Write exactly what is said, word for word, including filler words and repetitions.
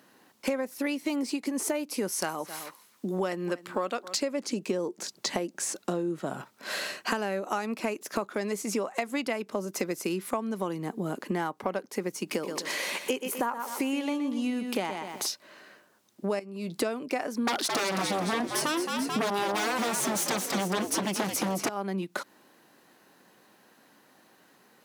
Here are three things you can say to yourself when the productivity guilt takes over. Hello, I'm Kate Cocker, and this is your everyday positivity from the Volley Network. Now, productivity guilt. It's, it's that, that feeling you get when you don't get as much done as you want to, when you know there's some stuff you want to be getting done and you can't.